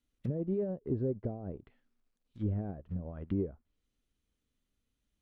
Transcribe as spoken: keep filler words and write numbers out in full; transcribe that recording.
An idea is a guide. He had no idea.